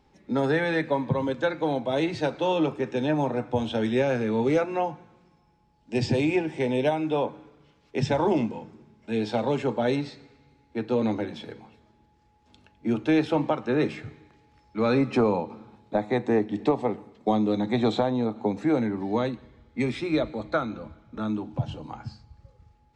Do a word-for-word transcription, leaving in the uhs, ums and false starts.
Nos debe de comprometer como país a todos los que tenemos responsabilidades de gobierno de seguir generando ese rumbo de desarrollo país que todos nos merecemos. Y ustedes son parte de ello. Lo ha dicho la gente de Christopher cuando en aquellos años confió en el Uruguay y hoy sigue apostando, dando un paso más.